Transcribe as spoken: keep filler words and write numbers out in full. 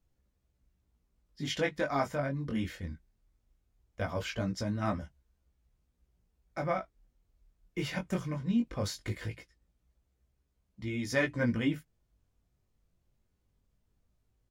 Sie streckte Arthur einen Brief hin. Darauf stand sein Name. »Aber ich habe doch noch nie Post gekriegt.« »Die seltenen Briefe